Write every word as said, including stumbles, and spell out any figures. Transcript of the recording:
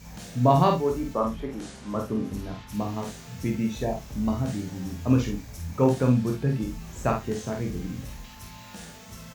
ꯃꯍꯥꯕꯣꯙꯤꯄꯥꯛꯁꯒꯤ ꯃꯇꯨꯡ ꯏꯟꯅ ꯃꯍꯥꯛ ꯕꯤꯗꯤꯁꯥ ꯃꯍꯥꯗꯦꯕꯤꯅꯤ ꯑꯃꯁꯨꯡ ꯒꯧꯇꯝ ꯕꯨꯗꯙꯒꯤ ꯁꯥꯛꯌ ꯁꯥꯒꯩꯗꯒꯤꯅꯤ꯫